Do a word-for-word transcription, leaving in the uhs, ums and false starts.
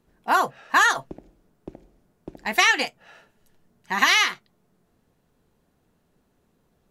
Oh, oh! I found it! Ha-ha!